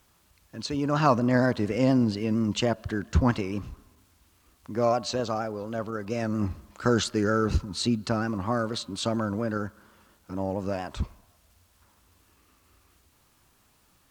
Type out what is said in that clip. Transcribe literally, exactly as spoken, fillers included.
And so you know how the narrative ends in chapter twenty. God says, I will never again curse the earth and seed time and harvest and summer and winter and all of that.